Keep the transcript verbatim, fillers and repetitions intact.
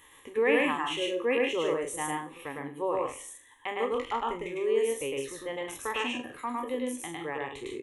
The greyhound showed great joy at the sound of the friendly voice, and looked up in Julia's face with an expression of confidence and gratitude.